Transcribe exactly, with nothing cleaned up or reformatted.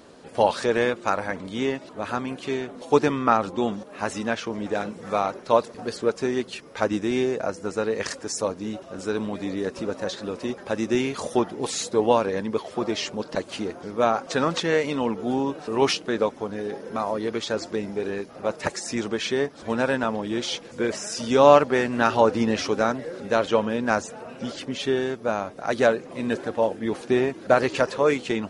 فاخر فرهنگیه و همین که خود مردم هزینه‌ش رو میدن و تا به صورت یک پدیده از نظر اقتصادی، از نظر مدیریتی و تشکیلاتی پدیده خود استواره، یعنی به خودش متکیه و چنانچه این الگو رشد پیدا کنه، معایبش از بین بره و تکثیر بشه، هنر نمایش بسیار به نهادینه شدن در جامعه نزدیک میشه و اگر این اتفاق بیفته برکت هایی که این